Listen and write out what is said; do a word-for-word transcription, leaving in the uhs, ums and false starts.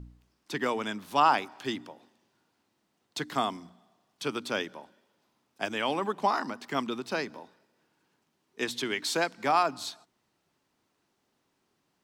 to go and invite people to come to the table. And the only requirement to come to the table is to accept God's